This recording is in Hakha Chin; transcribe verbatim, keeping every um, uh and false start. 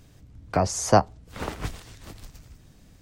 Ka sah.